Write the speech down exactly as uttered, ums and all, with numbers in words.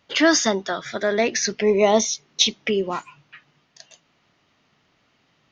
Natural Center for the Lake Superior Chippewa.